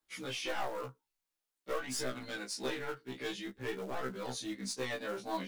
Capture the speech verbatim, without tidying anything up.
in the shower thirty-seven minutes later because you pay the water bill, so you can stay in there as long as